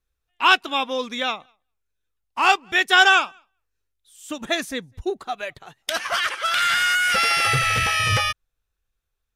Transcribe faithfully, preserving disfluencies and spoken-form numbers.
आत्मा बोल दिया, अब बेचारा सुबह से भूखा बैठा है।